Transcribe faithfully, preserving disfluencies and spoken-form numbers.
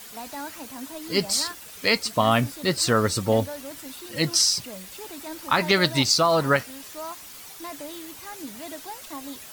It's it's fine. It's serviceable. It's I give it the solid rec.